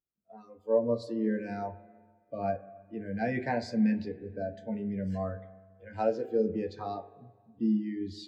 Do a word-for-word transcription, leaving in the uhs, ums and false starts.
um, for almost a year now, but you know now you kind of cement it with that twenty meter mark. You know, how does it feel to be atop B U's